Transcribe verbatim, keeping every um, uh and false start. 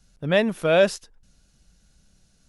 The men first.